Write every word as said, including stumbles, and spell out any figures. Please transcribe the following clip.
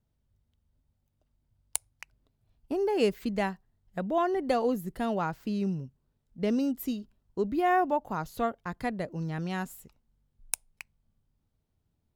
Ndɛ yɛ fida, ɛbɔ ne da odzi kan wɔ afe yi mu. Dɛm nti, obiara bɔkɔ asɔr akada onyame ase.